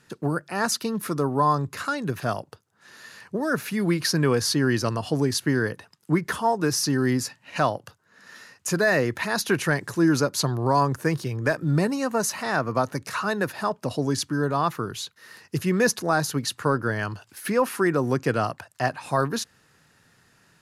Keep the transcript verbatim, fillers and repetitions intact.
we're asking for the wrong kind of help. We're a few weeks into a series on the Holy Spirit. We call this series Help. Today, Pastor Trent clears up some wrong thinking that many of us have about the kind of help the Holy Spirit offers. If you missed last week's program, feel free to look it up at harvest